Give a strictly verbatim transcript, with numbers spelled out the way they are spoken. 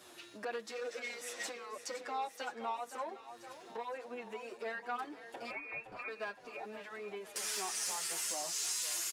gotta do is to take off that nozzle, blow it with the air gun, and ensure that the emitter radius is not clogged as well.